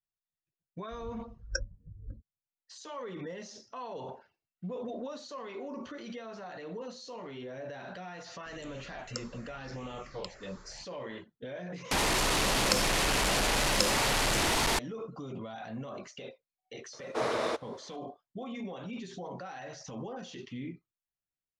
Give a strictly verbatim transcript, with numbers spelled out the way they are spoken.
Well, sorry, miss. Oh, we're, we're sorry. All the pretty girls out there, we're sorry, yeah, that guys find them attractive and guys want to approach them. Sorry, yeah. They look good, right, and not expect expect to get approached. So what you want? You just want guys to worship you